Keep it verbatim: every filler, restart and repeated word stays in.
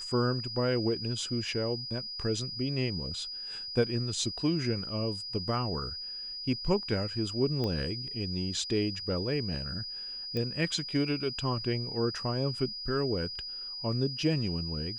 affirmed by a witness who shall at present be nameless, that in the seclusion of the bower he poked out his wooden leg in the stage ballet manner, and executed a taunting or a triumphant pirouette on the genuine leg